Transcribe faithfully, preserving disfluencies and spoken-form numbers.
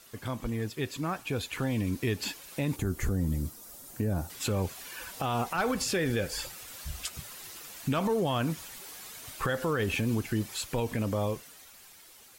the company is, it's not just training, it's enter training. Yeah. So uh, I would say this. Number one, preparation, which we've spoken about